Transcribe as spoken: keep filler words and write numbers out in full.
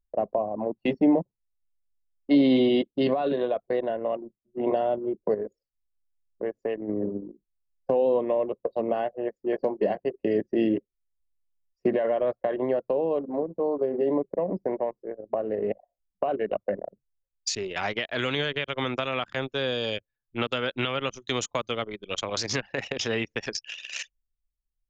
atrapa muchísimo y, y vale la pena, ¿no? Al final, pues, pues el todo, ¿no? Los personajes y es un viaje que sí, si le agarras cariño a todo el mundo de Game of Thrones, entonces vale, vale la pena. Sí, hay que, lo único que hay que recomendarle a la gente, no, te, no ver los últimos cuatro capítulos, algo así le dices.